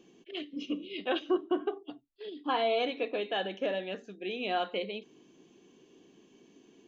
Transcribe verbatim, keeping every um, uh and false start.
A Érica, coitada, que era minha sobrinha, ela teve